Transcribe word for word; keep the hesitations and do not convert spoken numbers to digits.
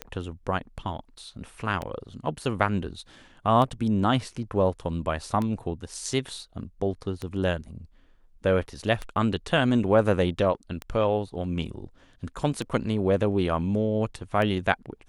spectres of bright parts, and flowers, and observandas, are to be nicely dwelt on by some called the sieves and bolters of learning, though it is left undetermined whether they dealt in pearls or meal, and consequently whether we are more to value that which